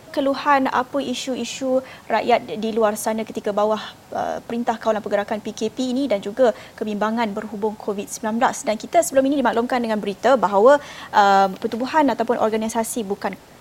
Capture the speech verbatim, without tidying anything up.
keluhan apa isu-isu rakyat di luar sana ketika bawah uh, Perintah Kawalan Pergerakan P K P ini dan juga kebimbangan berhubung COVID sembilan belas. Dan kita sebelum ini dimaklumkan dengan berita bahawa uh, pertubuhan ataupun organisasi bukan